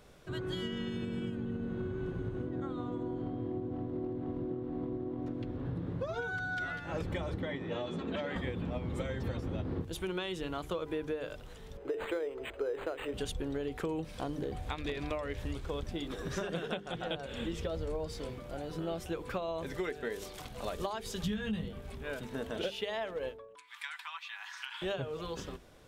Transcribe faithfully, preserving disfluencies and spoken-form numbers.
That was, that was crazy. That was very good. I'm very impressed with that. It's been amazing. I thought it'd be a bit, a bit strange, but it's actually just been really cool. Andy, Andy and Laurie from the Cortinas. Yeah, these guys are awesome, and it's a nice little car. It's a cool experience. I like it. Life's a journey. Yeah. Share it. We go car share. Yeah, it was awesome.